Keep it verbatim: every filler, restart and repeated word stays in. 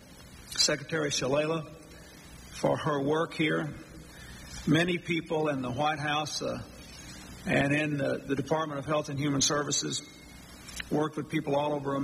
Secretary Shalala for her work here. Many people in the White House uh, and in the, the Department of Health and Human Services work with people all over America.